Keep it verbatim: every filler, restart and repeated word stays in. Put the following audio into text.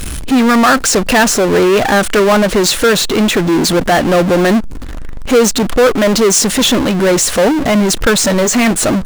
He remarks of Castlereagh after one of his first interviews with that nobleman, "His deportment is sufficiently graceful, and his person is handsome.